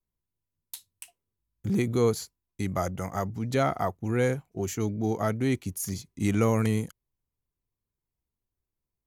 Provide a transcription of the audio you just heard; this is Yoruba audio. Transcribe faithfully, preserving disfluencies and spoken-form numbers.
Lagos, Ìbàdàn, Àbújá, Àkúrẹ́, Òṣogbo, Adó-Èkìtì, Ìlọrin